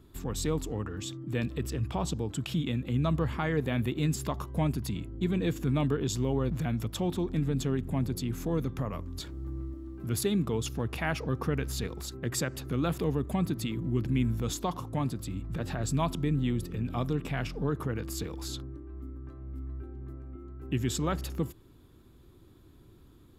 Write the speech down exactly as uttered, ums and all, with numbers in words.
for sales orders, then it's impossible to key in a number higher than the in-stock quantity, even if the number is lower than the total inventory quantity for the product. The same goes for cash or credit sales, except the leftover quantity would mean the stock quantity that has not been used in other cash or credit sales. If you select the